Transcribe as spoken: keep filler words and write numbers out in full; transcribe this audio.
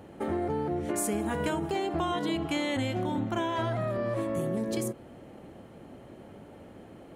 Será que alguém pode querer comprar?